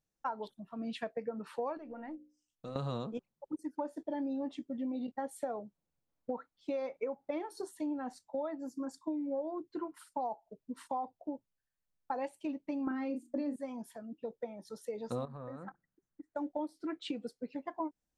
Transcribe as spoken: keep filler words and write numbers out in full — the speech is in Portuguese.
água, conforme a gente vai pegando fôlego, né? Uhum. E como se fosse para mim um tipo de meditação. Porque eu penso sim nas coisas, mas com outro foco. O foco parece que ele tem mais presença no que eu penso, ou seja, são uhum. pensamentos que estão construtivos. Porque o que acontece